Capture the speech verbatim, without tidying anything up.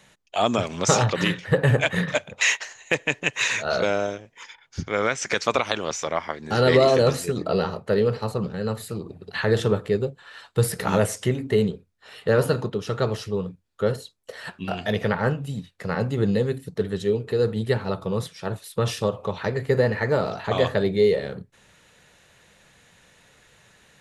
انا ممثل قدير. ف فبس كانت فترة حلوة الصراحة انا بالنسبة لي في بقى نفس الجزئية ال... دي. انا تقريبا حصل معايا نفس الحاجه شبه كده، بس ك- على مم. سكيل تاني. يعني مثلا كنت بشجع برشلونه كويس. آه، مم. يعني كان عندي كان عندي برنامج في التلفزيون كده بيجي على قناه مش عارف اسمها الشارقه وحاجه كده، يعني حاجه حاجه اه. خليجيه يعني.